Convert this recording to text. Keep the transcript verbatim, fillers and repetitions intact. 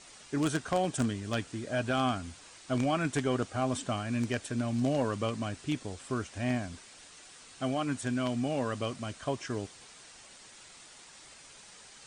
It was a call to me like the Adhan. I wanted to go to Palestine and get to know more about my people firsthand. I wanted to know more about my cultural